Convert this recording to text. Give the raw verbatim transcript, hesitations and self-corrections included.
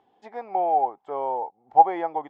아직은 뭐 저 법에 의한 거기